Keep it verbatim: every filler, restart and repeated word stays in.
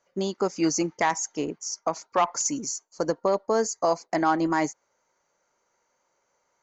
technique of using cascades of proxies for the purpose of anonymization.